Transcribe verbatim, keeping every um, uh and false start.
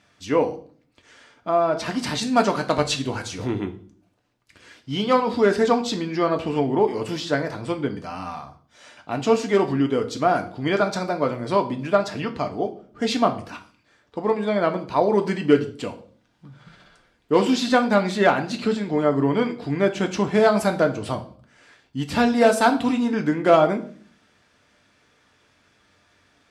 아, 자기 자신마저 갖다 바치기도 하지요. 이 년 후에 새정치민주연합 소속으로 여수시장에 당선됩니다. 안철수계로 분류되었지만 국민의당 창당 과정에서 민주당 잔류파로 회심합니다. 더불어민주당에 남은 바오로들이 몇 있죠. 여수시장 당시에 안 지켜진 공약으로는 국내 최초 해양산단 조성, 이탈리아 산토리니를 능가하는